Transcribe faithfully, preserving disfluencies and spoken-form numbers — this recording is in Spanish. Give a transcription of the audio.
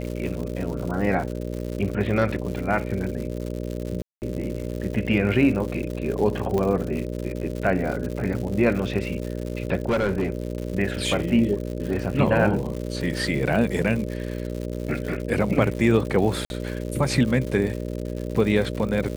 en, en una manera impresionante contra el Arsenal de, de, de Titi Henry, ¿no? que, que otro jugador de, de, de, talla, de talla mundial. No sé si, si te acuerdas de, de esos sí. partidos, de esa final. No, sí, sí, eran, eran, eran partidos que vos fácilmente podías poner